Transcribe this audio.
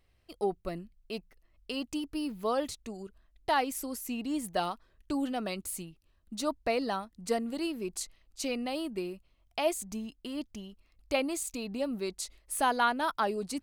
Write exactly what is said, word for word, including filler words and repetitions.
open ਇੱਕ A T P world tour ਢਾਈ ਸੌ ਸੀਰੀਜ਼ ਦਾ ਟੂਰਨਾਮੈਂਟ ਸੀ, ਜੋ ਪਹਿਲਾਂ ਜਨਵਰੀ ਵਿੱਚ ਚੇਨਈ ਦੇ S D A T tennis stadium ਵਿੱਚ ਸਾਲਾਨਾ ਆਯੋਜਿਤ